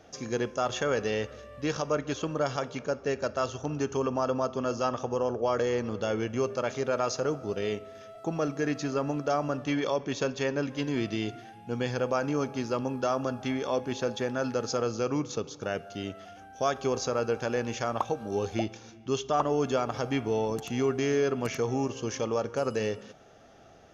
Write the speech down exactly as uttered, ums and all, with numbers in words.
की गिरफ्तार शوی دی دې خبر کې څومره حقیقت ته که تاسو هم د ټولو معلوماتو نه ځان خبرول غواړئ نو دا ویډیو تر اخره را سره وګورئ کوم ملګري چې زموږ د امن ټي وي آفیشل چینل کې نوي دي نو مهرباني وکړئ زموږ د امن ټي وي آفیشل چینل در سره ضرور سبسکرایب کړئ خوا کې ورسره د ټلې نشان هم ووهي دوستانو جان حبیبو چې یو ډېر مشهور سوشل ورکر دی